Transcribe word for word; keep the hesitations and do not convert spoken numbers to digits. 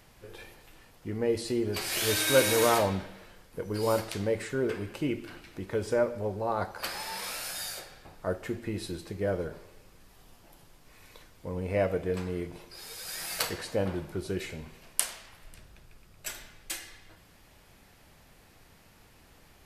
You may see that we're sliding around that we want to make sure that we keep, because that will lock our two pieces together when we have it in the extended position.